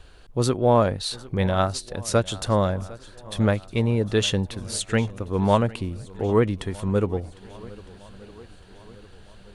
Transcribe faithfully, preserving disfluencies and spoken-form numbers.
Was it wise, men asked, at such a time, to make any addition to the strength of a monarchy already too formidable?